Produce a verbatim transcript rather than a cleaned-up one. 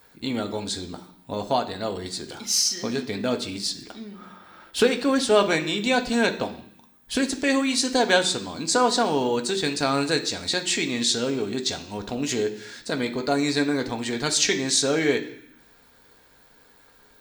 疫苗公司嘛，我话点到为止的，我就点到即止了。嗯，所以各位所有朋友，你一定要听得懂。所以这背后意思代表什么？你知道，像我我之前常常在讲，像去年十二月我就讲，我同学在美国当医生那个同学，他是去年十二月